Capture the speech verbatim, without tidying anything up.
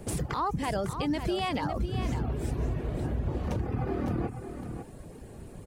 All pedals in the piano.